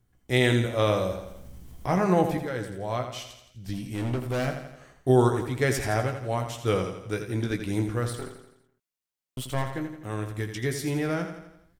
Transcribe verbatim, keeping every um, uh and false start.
And uh, I don't know if you guys watched the end of that, or if you guys haven't watched the, the end of the game presser was talking. I don't know if you guys, did you guys see any of that?